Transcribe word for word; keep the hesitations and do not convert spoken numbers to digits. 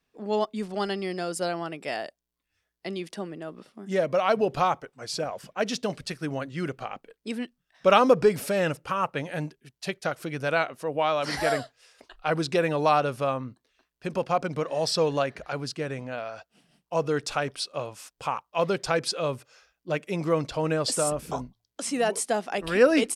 Well, you've one on your nose that I want to get, and you've told me no before. Yeah, but I will pop it myself. I just don't particularly want you to pop it. Even, but I'm a big fan of popping, and TikTok figured that out. For a while, I was getting, I was getting a lot of um, pimple popping, but also like I was getting uh, other types of pop, other types of like ingrown tonenail stuff. And, see that stuff? I can't. Really? It's